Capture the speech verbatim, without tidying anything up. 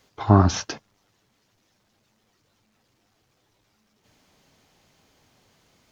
past